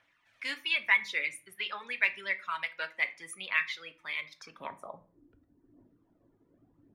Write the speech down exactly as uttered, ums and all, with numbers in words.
Goofy Adventures is the only regular comic book that Disney actually planned to cancel.